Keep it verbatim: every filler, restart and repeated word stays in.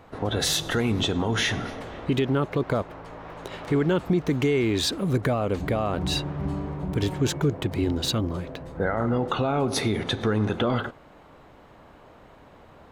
What a strange emotion. He did not look up. He would not meet the gaze of the God of gods. But it was good to be in the sunlight. There are no clouds here to bring the dark.